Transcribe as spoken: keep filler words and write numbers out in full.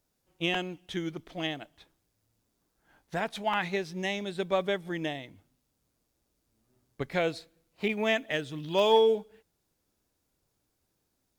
into the planet. That's why his name is above every name. Because he went as low